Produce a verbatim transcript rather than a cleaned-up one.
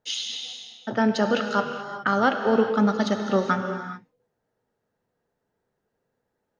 адам жабыркап, алар ооруканага жаткырылган.